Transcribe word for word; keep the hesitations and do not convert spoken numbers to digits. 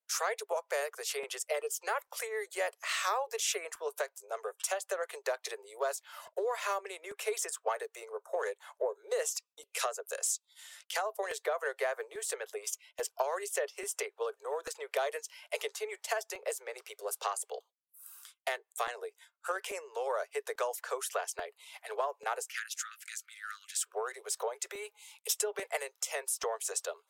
tried to walk back the changes, and it's not clear yet how the change will affect the number of tests that are conducted in the U S or how many new cases wind up being reported or missed because of this. California's Governor Gavin Newsom, at least, has already said his state will ignore this new guidance and continue testing as many people as possible. And finally, Hurricane Laura hit the Gulf Coast last night, and while not as catastrophic as meteorologists worried it was going to be, it's still been an intense storm system.